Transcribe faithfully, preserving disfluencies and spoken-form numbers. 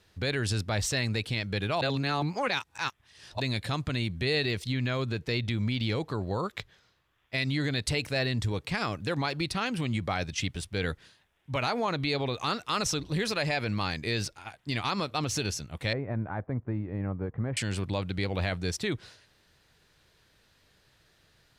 bidders is by saying they can't bid at all. Now, letting a company bid if you know that they do mediocre work, and you're going to take that into account. There might be times when you buy the cheapest bidder, but I want to be able to, honestly, here's what I have in mind is, you know, I'm a, I'm a citizen, okay? And I think the, you know, the commissioners would love to be able to have this too.